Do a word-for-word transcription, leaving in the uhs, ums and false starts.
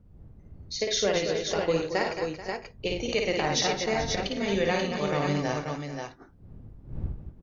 Sexuari lotutako hitzak etiketetan sartzea trikimailu eraginkorra omen da.